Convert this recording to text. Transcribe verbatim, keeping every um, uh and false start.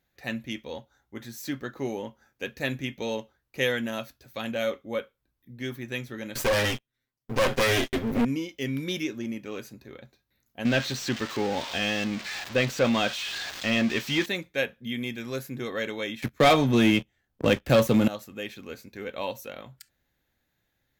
ten people, which is super cool that ten people care enough to find out what Goofy thinks we're going to say, that they ne- immediately need to listen to it. And that's just super cool, and thanks so much. And if you think that you need to listen to it right away, you should probably, like, tell someone else that they should listen to it also.